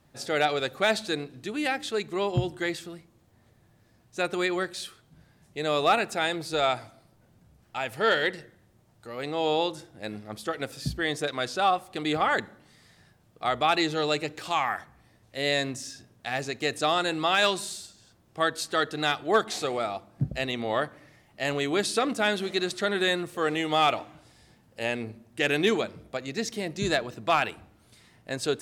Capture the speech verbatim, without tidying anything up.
I start out with a question. Do we actually grow old gracefully? Is that the way it works? You know, a lot of times uh, I've heard growing old, and I'm starting to experience that myself, can be hard. Our bodies are like a car, and as it gets on in miles, parts start to not work so well anymore, and we wish sometimes we could just turn it in for a new model and get a new one, but you just can't do that with the body. And so